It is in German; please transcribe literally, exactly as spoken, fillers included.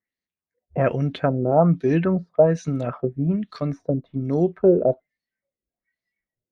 Er unternahm Bildungsreisen nach Wien, Konstantinopel, Athen